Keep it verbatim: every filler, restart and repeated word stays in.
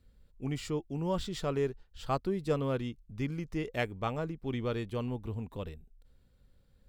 উনিশশো ঊনআশি সালের সাতই জানুয়ারি দিল্লিতে এক বাঙালি পরিবারে জন্মগ্রহণ করেন।